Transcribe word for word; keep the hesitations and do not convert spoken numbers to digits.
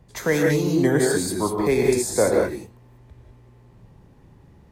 Trainee nurses were paid to study.